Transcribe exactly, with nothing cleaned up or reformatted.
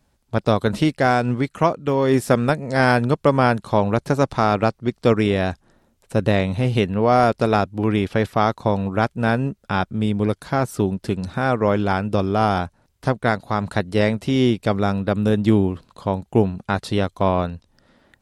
มาต่อกันที่การวิเคราะห์โดยสำนักงานงบประมาณของรัฐสภารัฐวิกตอเรียแสดงให้เห็นว่าตลาดบุหรี่ไฟฟ้าของรัฐนั้นอาจมีมูลค่าสูงถึงห้าร้อยล้านดอลลาร์ท่ามกลางความขัดแย้งที่กำลังดำเนินอยู่ของกลุ่มอาชญากร